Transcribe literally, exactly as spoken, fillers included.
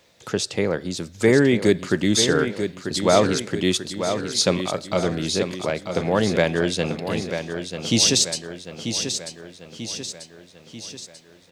Chris Taylor. He's a very Taylor, good producer very good as well. He's produced producer, well. He's some uh, other music some like other The Morning Benders and, and, and, and he's just he's just he's just he's just